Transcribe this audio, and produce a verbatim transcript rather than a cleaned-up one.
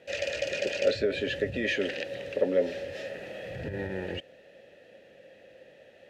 Арсений Васильевич, какие еще проблемы?